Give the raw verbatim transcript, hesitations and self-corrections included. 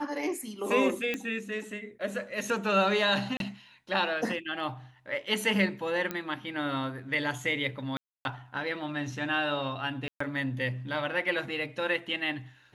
padres y los... Sí, sí, sí, sí, sí. Eso, eso todavía, claro, sí, no, no. E- Ese es el poder, me imagino, de de las series, como ya habíamos mencionado anteriormente. La verdad que los directores tienen